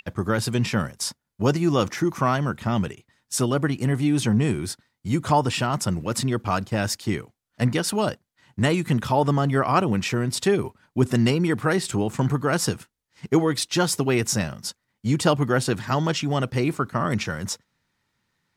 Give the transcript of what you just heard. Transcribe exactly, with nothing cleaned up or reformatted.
at Progressive Insurance. Whether you love true crime or comedy, celebrity interviews or news, you call the shots on what's in your podcast queue. And guess what? Now you can call them on your auto insurance too with the Name Your Price tool from Progressive. It works just the way it sounds. You tell Progressive how much you want to pay for car insurance,